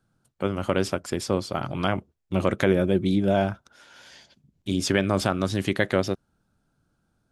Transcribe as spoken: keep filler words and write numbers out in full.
pues mejores accesos a una mejor calidad de vida. Y si bien, o sea, no significa que vas a